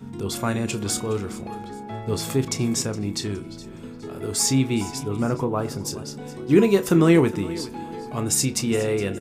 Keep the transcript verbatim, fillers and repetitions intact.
those financial disclosure forms, those fifteen seventy-twos, uh, those C Vs, those medical licenses. You're going to get familiar with these on the C T A and